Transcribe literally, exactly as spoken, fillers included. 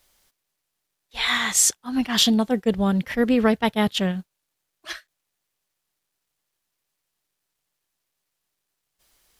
Yes. Oh my gosh, another good one. Kirby right back at you.